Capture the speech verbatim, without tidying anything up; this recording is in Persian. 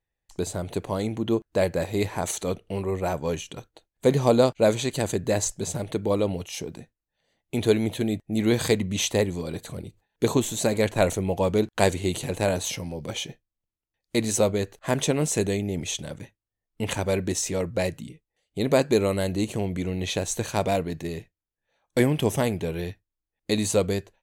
به سمت پایین بود و در دهه هفتاد اون رو رواج داد. ولی حالا روش کف دست به سمت بالا مد شده. اینطوری میتونید نیروی خیلی بیشتری وارد کنید، به خصوص اگر طرف مقابل قوی هیکل‌تر از شما باشه. الیزابت همچنان صدایی نمیشنوه. این خبر بسیار بدیه. یعنی باید به راننده‌ای که اون بیرون نشسته خبر بده. آیا اون تفنگ داره؟ الیزابت